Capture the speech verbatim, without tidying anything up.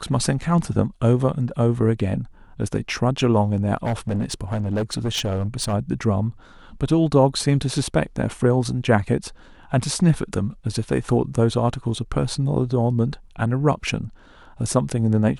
must encounter them over and over again as they trudge along in their off minutes behind the legs of the show and beside the drum, but all dogs seem to suspect their frills and jackets and to sniff at them as if they thought those articles of personal adornment an eruption, as something in the nature